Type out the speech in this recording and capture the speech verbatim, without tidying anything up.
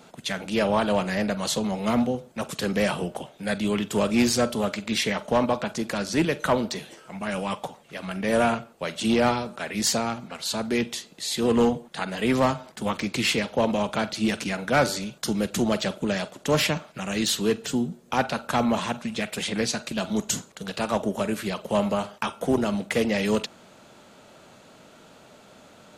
kuchangia wale wanaenda masomo ng'ambo na kutembea huko. Na ndio ulituagiza tuhakikishe ya kwamba katika zile county ambayo wako ya Mandera, Wajir, Garissa, Marsabit, Isiolo, Tana River, tuhakikishe ya kwamba wakati hii ya kiangazi tumetuma chakula ya kutosha. Na rais wetu, hata kama hatujatosheleza kila mtu, tungetaka kukuarifu ya kwamba hakuna Mkenya yote